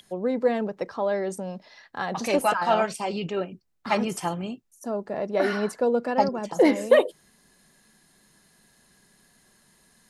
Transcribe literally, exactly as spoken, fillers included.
rebrand with the colors and uh, just okay, what style. Colors are you doing? Can oh, you tell me? So good. Yeah, you need to go look at our website.